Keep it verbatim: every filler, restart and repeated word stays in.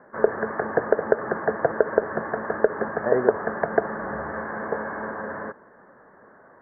There you go.